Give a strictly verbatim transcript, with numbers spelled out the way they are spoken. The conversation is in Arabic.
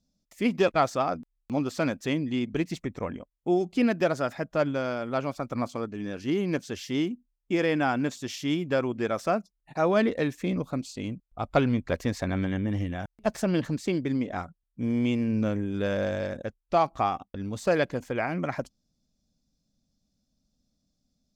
فيه دراسات منذ سنتين لبريتيش بتروليوم، وكاين دراسات حتى لاجونس انترناسيونال دو الانرجي نفس الشيء، إيرينا نفس الشيء، داروا دراسات حوالي ألفين وخمسين أقل من ثلاثين سنة من, من هنا أكثر من خمسين بالمئة من الطاقة المستهلكة في العالم راح